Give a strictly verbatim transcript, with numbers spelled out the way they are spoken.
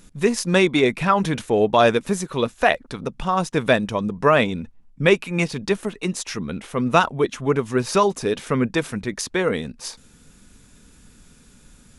This may be accounted for by the physical effect of the past event on the brain, making it a different instrument from that which would have resulted from a different experience.